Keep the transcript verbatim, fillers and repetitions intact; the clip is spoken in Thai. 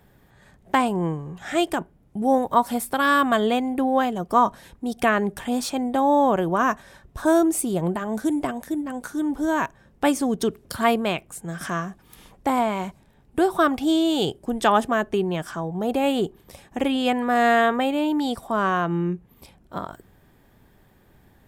แต่งให้กับวงออร์เคสตรามาเล่นด้วยแล้วก็มีการเครสเชนโดหรือว่าเพิ่มเสียงดังขึ้นดังขึ้นดังขึ้นเพื่อไปสู่จุดไคลแม็กซ์นะคะแต่ด้วยความที่คุณจอร์จมาร์ตินเนี่ยเขาไม่ได้เรียนมาไม่ได้มีความ